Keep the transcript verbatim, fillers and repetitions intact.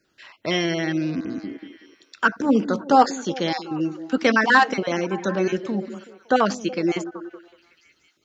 ehm, appunto tossiche, più che malate, hai detto bene tu, tossiche, nel